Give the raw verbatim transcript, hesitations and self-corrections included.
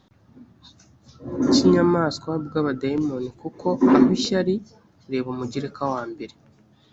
cy inyamaswa bw abadayimoni kuko aho ishyari reba umugereka wa mbere